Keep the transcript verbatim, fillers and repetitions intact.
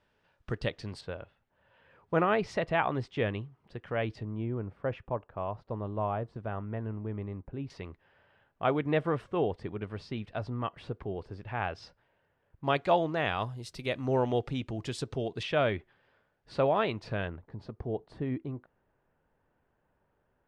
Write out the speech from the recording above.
Protect and Serve. When I set out on this journey to create a new and fresh podcast on the lives of our men and women in policing, I would never have thought it would have received as much support as it has. My goal now is to get more and more people to support the show, so I in turn can support two inc-